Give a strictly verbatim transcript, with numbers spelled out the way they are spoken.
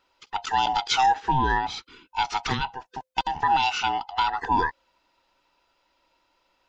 between the two fields is the type of information they record.